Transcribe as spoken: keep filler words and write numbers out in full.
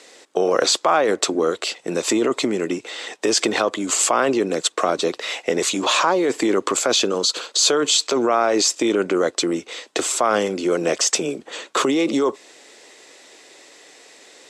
or aspire to work in the theater community, this can help you find your next project. And if you hire theater professionals, search the Rise Theater Directory to find your next team. Create your